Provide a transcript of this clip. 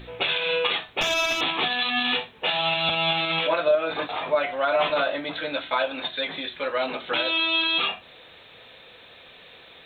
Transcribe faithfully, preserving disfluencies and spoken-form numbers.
One of those, it's like right on the, in between the five and the six, you just put it right on the fret.